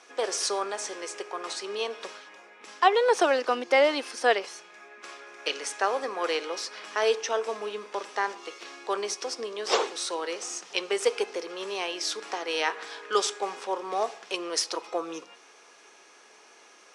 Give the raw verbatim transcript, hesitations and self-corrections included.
personas en este conocimiento. Háblenos sobre el Comité de Difusores. El Estado de Morelos ha hecho algo muy importante. Con estos niños difusores, en vez de que termine ahí su tarea, los conformó en nuestro comité.